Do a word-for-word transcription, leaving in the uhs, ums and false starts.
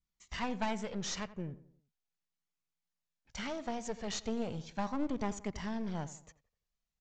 teilweise im Schatten. Teilweise verstehe ich, warum du das getan hast.